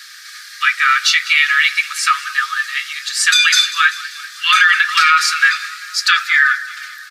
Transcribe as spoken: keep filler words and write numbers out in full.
like uh, chicken or anything with salmonella in it. You can just simply put water in the glass and then stuff your